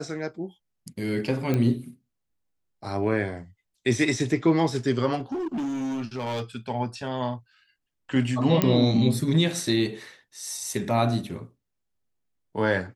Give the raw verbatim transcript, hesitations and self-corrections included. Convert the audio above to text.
à Singapour? Euh, quatre ans et demi. Ah ouais. Et c'est- et c'était comment? C'était vraiment cool ou genre tu t'en retiens que du Vraiment, bon mon, mon ou- souvenir, c'est c'est le paradis, tu vois. Ouais.